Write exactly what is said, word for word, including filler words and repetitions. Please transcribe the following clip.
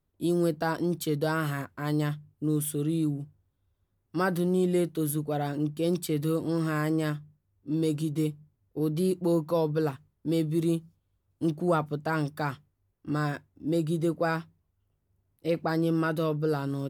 inweta nchedo aha anya n'usoro iwu. Mmadụ niile tozukwara nke nchedo nha anya mmegide ụdị ikpe oke ọbụla mebiri nkwuwapụta nke a ma megidekwa ịkpanye mmadụ ọbụla n'ụdị